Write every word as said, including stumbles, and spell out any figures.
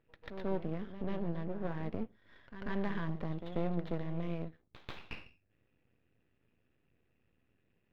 Victoria, Nari na Rubare kandi aha ntandikiro y'omugyera Nile.